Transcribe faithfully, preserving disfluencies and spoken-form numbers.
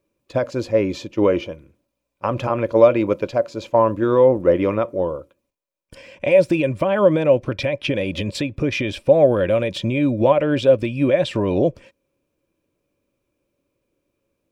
Texas haze situation. I'm Tom Nicoletti with the Texas Farm Bureau Radio Network. As the Environmental Protection Agency pushes forward on its new Waters of the U S rule,